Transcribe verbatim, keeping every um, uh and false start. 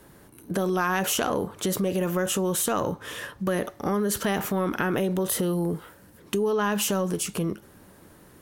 the live show, just make it a virtual show. But on this platform, I'm able to do a live show that you can